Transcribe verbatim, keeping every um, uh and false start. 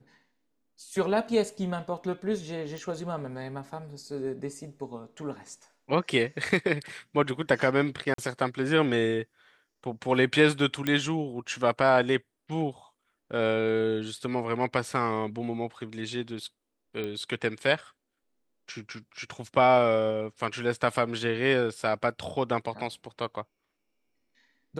Sur la pièce qui m'importe le plus, j'ai j'ai choisi moi-même, et ma femme se décide pour euh, tout le reste. Ok. Bon, du coup, t'as quand même pris un certain plaisir, mais pour, pour les pièces de tous les jours où tu vas pas aller pour euh, justement vraiment passer un bon moment privilégié de ce, euh, ce que t'aimes faire, tu, tu, tu trouves pas, euh, enfin, tu laisses ta femme gérer, euh, ça a pas trop d'importance pour toi, quoi.